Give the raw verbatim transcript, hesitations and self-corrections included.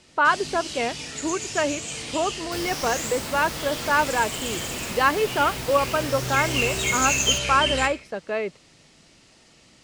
उत्पादसभकेँ छूट सहित थोक मूल्य पर बेचबाक प्रस्ताव राखी जाहिसँ ओ अपन दोकानमे अहाँक उत्पाद राखि सकथि।